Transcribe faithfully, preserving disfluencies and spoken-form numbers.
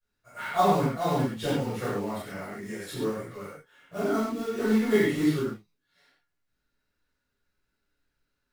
I don't think I don't think jump on the Trevor Lawrence bandwagon yet. It's too early, but um, I mean, you made a case for